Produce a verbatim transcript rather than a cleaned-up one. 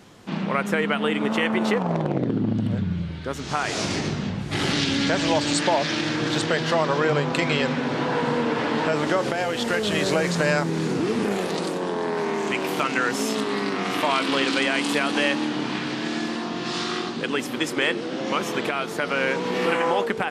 What I tell you about leading the championship doesn't pay. Hasn't lost a spot. He's just been trying to reel in Kingy, and hasn't got Bowie stretching his legs now. Big thunderous five litre V eights out there. At least for this man, most of the cars have a little bit more capacity.